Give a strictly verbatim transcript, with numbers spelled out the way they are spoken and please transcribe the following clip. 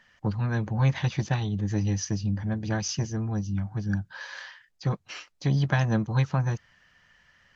普通人不会太去在意的这些事情，可能比较细枝末节，或者就就一般人不会放在